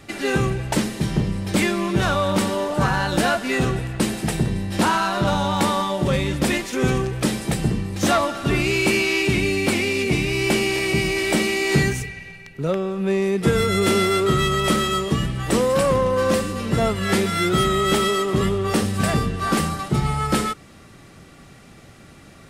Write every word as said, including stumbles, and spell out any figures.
Do you know I love you? I'll always be true. So please love me do. Oh, love me do.